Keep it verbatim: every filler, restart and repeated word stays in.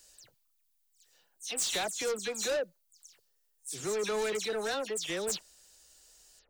And Scott Field's been good. There's really no way to get around it. Jalen